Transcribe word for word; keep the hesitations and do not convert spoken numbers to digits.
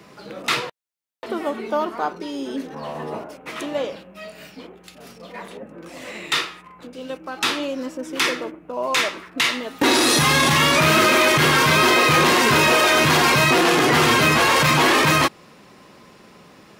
Itu dokter papi. Dile. Dile papi, necesito doctor. No me